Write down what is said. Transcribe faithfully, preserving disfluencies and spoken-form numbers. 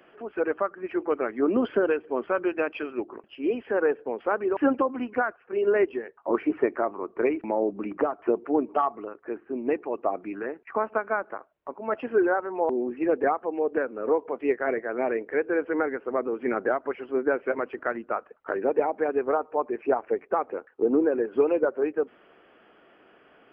spus să refac niciun contract. Eu nu sunt responsabil de acest lucru. Și ei sunt responsabili, sunt obligați prin lege. Au și secat vreo trei, m-au obligat să pun tablă că sunt nepotabile și cu asta gata. Acum ce să zic, avem o uzină de apă modernă. Rog pe fiecare care are încredere să meargă să vadă uzina de apă și o să-ți dea seama ce calitate. Calitatea apei, adevărat, poate fi afectată în unele zone datorită